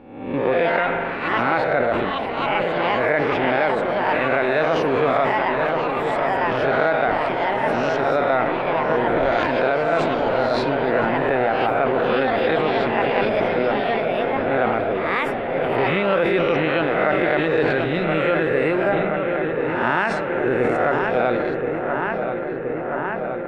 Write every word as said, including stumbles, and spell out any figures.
Más carga. En realidad es la solución fácil. No se trata, no se trata, la gente la verdad, no se trata simplemente de aplazar los problemas. Es lo que significa no era más de dos mil novecientos millones, prácticamente tres mil millones de euros más desde que está